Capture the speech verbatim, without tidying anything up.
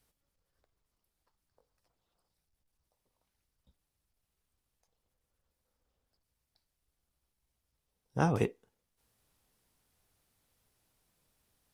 Ah ouais.